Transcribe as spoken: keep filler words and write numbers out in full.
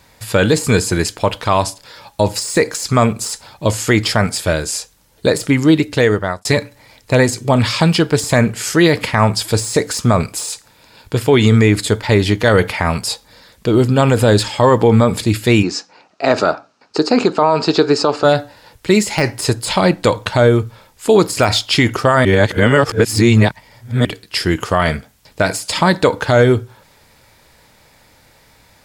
for listeners to this podcast of six months of free transfers. Let's be really clear about it. That is one hundred percent free account for six months before you move to a pay-as-you-go account, but with none of those horrible monthly fees ever. To take advantage of this offer, please head to tide.co forward slash true crime. True crime. That's tide.co